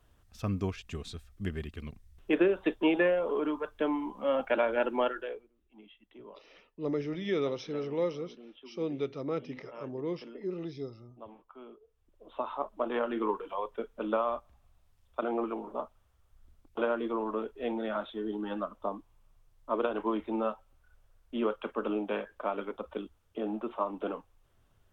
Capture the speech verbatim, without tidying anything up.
Santhosh Joseph വിവരിക്കുന്നു. ഇത് സിഡ്നിയിലെ ഒരു പറ്റം കലാകാരന്മാരുടെ ഇനീഷ്യേറ്റീവാണ്. La majoria de les seves gloses són de temàtica amorosa i religiosa. നമുക്ക് സഹ മലയാളികളോട്, ലോകത്ത് എല്ലാ സ്ഥലങ്ങളിലുമുള്ള മലയാളികളോട് എങ്ങനെ ആശയവിനിമയം നടത്താം, അവരനുഭവിക്കുന്ന ഈ ഒറ്റപ്പെടലിന്റെ കാലഘട്ടത്തിൽ എന്ത് സാന്ത്വനം